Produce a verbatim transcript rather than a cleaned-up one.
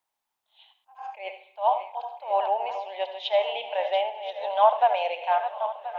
Ha scritto otto volumi sugli uccelli presenti in Nord America.